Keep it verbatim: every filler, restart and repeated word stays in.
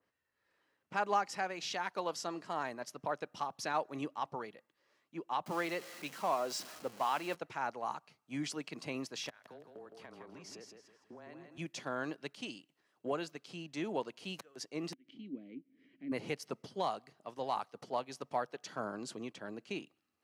Padlocks have a shackle of some kind. That's the part that pops out when you operate it. You operate it because the body of the padlock usually contains the shackle or can release it when you turn the key. What does the key do? Well, the key goes into the keyway and it hits the plug of the lock. The plug is the part that turns when you turn the key.